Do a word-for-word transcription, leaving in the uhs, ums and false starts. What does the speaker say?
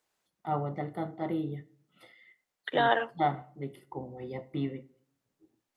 Aguas de alcantarilla, sin Claro. usar, de que como ella pide.